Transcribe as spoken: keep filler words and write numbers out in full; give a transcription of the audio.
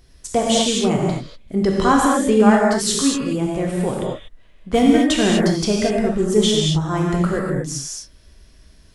steps she went, and deposited the ark discreetly at their foot, then returned to take up her position behind the curtains.